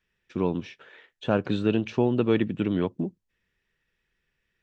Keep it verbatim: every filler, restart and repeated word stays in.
olmuş. Şarkıcıların çoğunda böyle bir durum yok mu?